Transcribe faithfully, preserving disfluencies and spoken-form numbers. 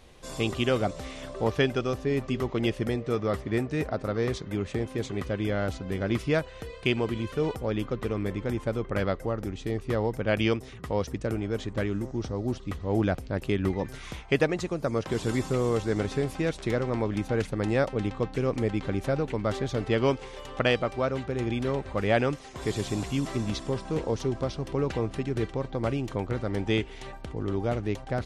En Quiroga, o ciento doce tivo coñecemento do accidente a través de Urxencias Sanitarias de Galicia, que mobilizou o helicóptero medicalizado para evacuar de urxencia o operario ao Hospital Universitario Lucus Augusti, o U L A, aquí en Lugo. E tamén che contamos que os servizos de emerxencias chegaron a mobilizar esta mañá o helicóptero medicalizado con base en Santiago para evacuar a un peregrino coreano que se sentiu indisposto ao seu paso polo concello de Porto Marín, concretamente polo lugar de Cas